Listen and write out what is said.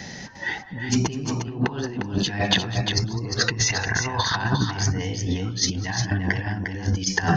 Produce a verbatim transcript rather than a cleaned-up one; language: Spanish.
Distingo grupos de muchachos chulos que se arrojan desde ellos sin dar grandes distancias.